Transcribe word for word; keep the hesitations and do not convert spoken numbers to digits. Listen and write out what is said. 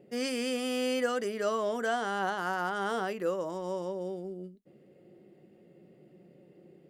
Di-do-di-do-di-do.